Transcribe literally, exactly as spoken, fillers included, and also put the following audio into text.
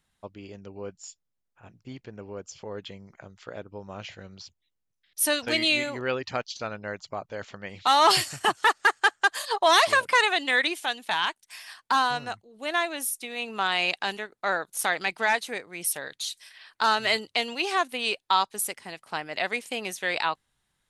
I'll be in the woods, um, deep in the woods, foraging um, for edible mushrooms. So, so when you, you you really touched on a nerd spot there for me. Oh, well, I have kind of a nerdy fun fact. Um, hmm. When I was doing my under, or sorry, my graduate research, um, and and we have the opposite kind of climate. Everything is very out.